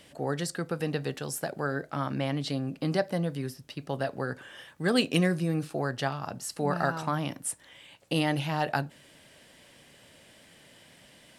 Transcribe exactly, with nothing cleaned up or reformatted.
Gorgeous group of individuals that were um, managing in-depth interviews with people that were really interviewing for jobs for wow. our clients, and had a